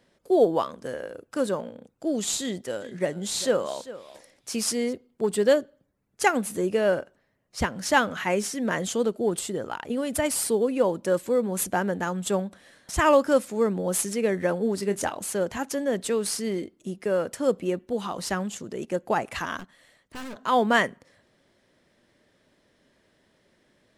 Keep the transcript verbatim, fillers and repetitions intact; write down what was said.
过往的各种故事的人设哦，其实我觉得这样子的一个想象还是蛮说得过去的啦。因为在所有的福尔摩斯版本当中，夏洛克·福尔摩斯这个人物这个角色，他真的就是一个特别不好相处的一个怪咖，他很傲慢，